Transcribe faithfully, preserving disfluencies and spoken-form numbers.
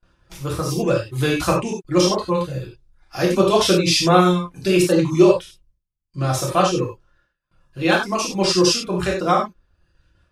וחזרו בהם, והתחרטו, לא שמעת קולות כאלה. הייתי בטוח שאני אשמע יותר הסתייגויות מהשפה שלו. ראיינתי משהו כמו שלושים תומכי טראמפ,